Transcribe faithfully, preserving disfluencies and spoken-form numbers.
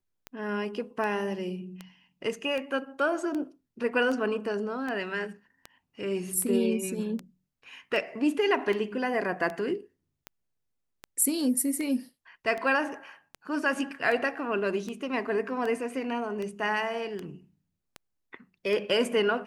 Ay, qué padre. Es que to- todos son recuerdos bonitos, ¿no? Además, Sí, este, sí, ¿te- ¿viste la película de Ratatouille? sí, sí, sí. ¿Te acuerdas? Justo así, ahorita como lo dijiste, me acordé como de esa escena donde está el, e- este, ¿no?